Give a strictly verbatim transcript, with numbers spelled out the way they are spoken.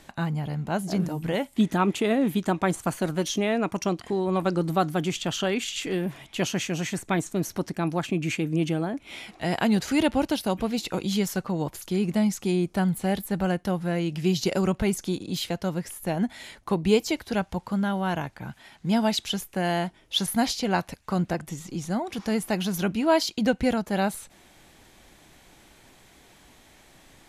Ania Rembas, dzień dobry. Witam Cię, witam Państwa serdecznie na początku nowego dwa tysiące dwudziestego szóstego. Cieszę się, że się z Państwem spotykam właśnie dzisiaj w niedzielę. Aniu, Twój reportaż to opowieść o Izie Sokołowskiej, gdańskiej tancerce baletowej, gwieździe europejskiej i światowych scen, kobiecie, która pokonała raka. Miałaś przez te szesnaście lat kontakt z Izą? Czy to jest tak, że zrobiłaś i dopiero teraz